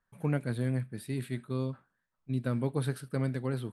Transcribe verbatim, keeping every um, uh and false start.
Una canción en específico, ni tampoco sé exactamente cuál es su